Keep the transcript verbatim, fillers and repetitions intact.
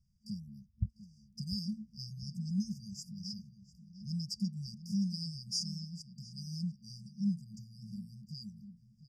Today, I welcome a new voice to the show, one that's keeping a keen eye on sales, data in, and inventory here in Canada.